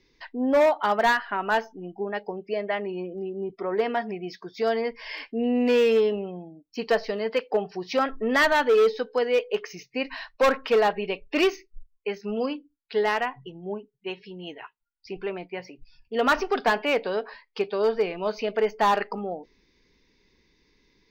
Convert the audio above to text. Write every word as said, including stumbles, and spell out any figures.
No habrá jamás ninguna contienda, ni, ni, ni problemas, ni discusiones, ni situaciones de confusión. Nada de eso puede existir porque la directriz es muy clara y muy definida. Simplemente así. Y lo más importante de todo, que todos debemos siempre estar como